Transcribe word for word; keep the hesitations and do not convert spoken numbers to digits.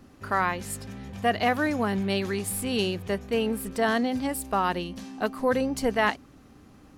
Christ, that everyone may receive the things done in his body according to that